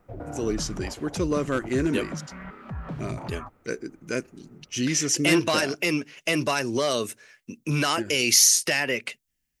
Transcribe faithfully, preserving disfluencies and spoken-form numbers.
the least of these. We're to love our enemies. Yep. Uh, yeah. That, that Jesus meant and by that. and and by love, not yeah. a static